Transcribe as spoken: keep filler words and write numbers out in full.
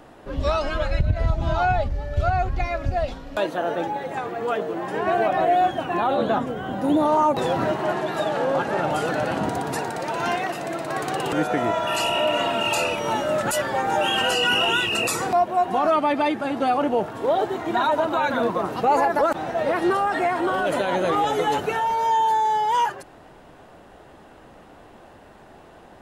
বড় ভাই ভাই ভাই দয়া করিব ও কিনা বন্ধ আগে বাস এক না আগে এক না আগে